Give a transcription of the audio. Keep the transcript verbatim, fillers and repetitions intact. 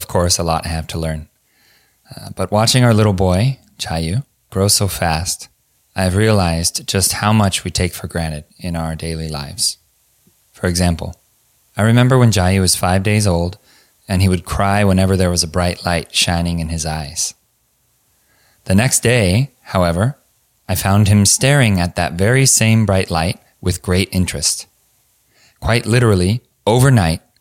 of course, a lot I have to learn. Uh, but watching our little boy, Chayu, grow so fast, I've realized just how much we take for granted in our daily lives. For example, I remember when Chayu was five days old and he would cry whenever there was a bright light shining in his eyes. The next day, however, I found him staring at that very same bright light with great interest. Quite literally, overnight,